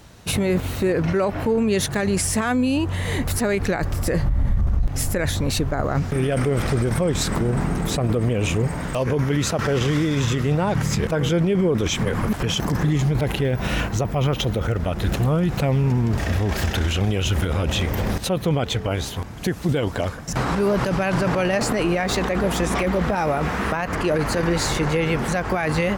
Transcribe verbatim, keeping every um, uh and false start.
Myśmy w bloku mieszkali sami w całej klatce. Strasznie się bałam. Ja byłem wtedy w wojsku w Sandomierzu. Obok byli saperzy i jeździli na akcję. Także nie było do śmiechu. Jeszcze kupiliśmy takie zaparzacze do herbaty. No i tam dwóch tych żołnierzy wychodzi. Co tu macie państwo w tych pudełkach? Było to bardzo bolesne i ja się tego wszystkiego bałam. Matki, ojcowie siedzieli w zakładzie